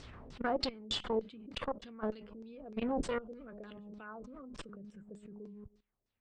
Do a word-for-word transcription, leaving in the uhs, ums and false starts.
Weiterhin stellt die hydrothermale Chemie Aminosäuren, organische Basen und Zucker zur Verfügung.